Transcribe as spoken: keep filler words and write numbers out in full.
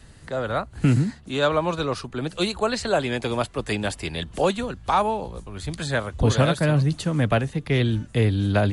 ¿verdad? Uh-huh. Y hablamos de los suplementos. Oye, ¿cuál es el alimento que más proteínas tiene? ¿El pollo? ¿El pavo? Porque siempre se recurre Pues ahora a esto, que lo has dicho, me parece que el, el